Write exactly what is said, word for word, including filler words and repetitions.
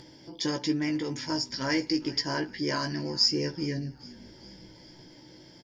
Das Sortiment umfasst drei Digital-Piano-Serien.